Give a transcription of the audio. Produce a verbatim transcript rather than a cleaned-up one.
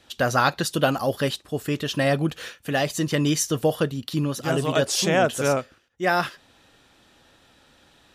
Da sagtest du dann auch recht prophetisch, naja gut, vielleicht sind ja nächste Woche die Kinos ja, alle so wieder als zu. Scherz, das, ja. Ja.